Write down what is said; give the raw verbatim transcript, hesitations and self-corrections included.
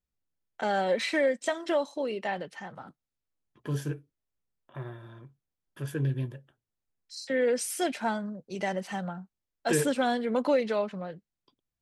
呃，是江浙沪一带的菜吗？不是，啊、不是那边的。是四川一带的菜吗？呃，对，四川什么贵州什么？